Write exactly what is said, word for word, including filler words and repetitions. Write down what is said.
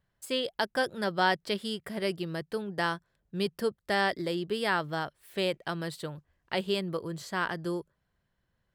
ꯃꯁꯤ ꯑꯀꯛꯅꯕ ꯆꯍꯤ ꯈꯔꯒꯤ ꯃꯇꯨꯡꯗ ꯃꯤꯠꯊꯨꯞꯇ ꯂꯩꯕ ꯌꯥꯕ ꯐꯦꯠ ꯑꯃꯁꯨꯡ ꯑꯍꯦꯟꯕ ꯎꯟꯁꯥ ꯑꯗꯨ